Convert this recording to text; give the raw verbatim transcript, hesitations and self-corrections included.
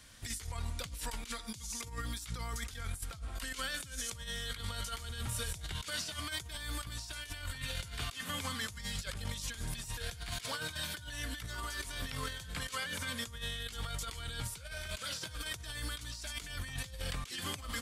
This one top from nothing to glory, my story can't stop me wise anyway, no matter what them say. Pressure make time when me shine every day. Even when me weak, I give me strength to stay. One day believe me go rise anyway, me rise anyway, no matter what them say. Pressure make time when me shine every day. Even when me